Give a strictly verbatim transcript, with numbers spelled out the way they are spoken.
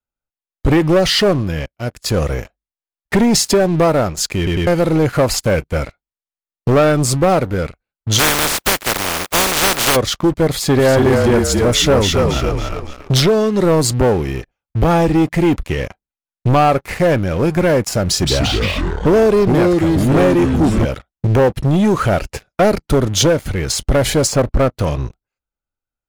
Приглашенные актеры: Кристиан Баранский, Беверли Хофстеттер, Лэнс Барбер, Джеймс Пекерман, он же Джордж Купер в сериале «Детство Шелдона», Джон Росс Боуи, Барри Крипке, Марк Хэмилл играет сам себя, Лори Меткалф, Мэри Купер, Боб Ньюхарт, Артур Джеффрис, профессор Протон,